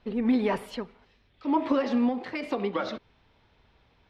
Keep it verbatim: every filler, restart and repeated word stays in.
L'humiliation. Comment pourrais-je me montrer sans mes bijoux?